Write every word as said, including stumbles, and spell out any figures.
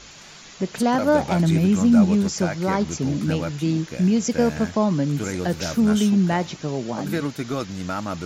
The clever and amazing use of lighting made the musical performance a truly magical one.